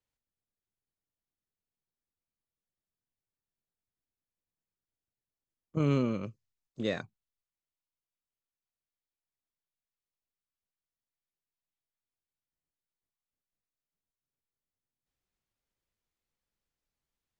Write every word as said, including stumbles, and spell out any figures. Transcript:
Mm, yeah.